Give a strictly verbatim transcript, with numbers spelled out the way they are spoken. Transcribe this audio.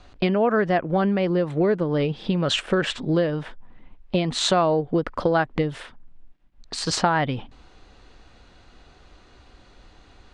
In order that one may live worthily, he must first live and so with collective society.